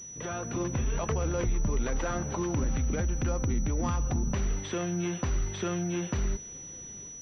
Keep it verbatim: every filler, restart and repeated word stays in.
Jago, ọpọlọ Igbo like Zanku, when the gbedu drop, baby, one cool. Sonye, sonye.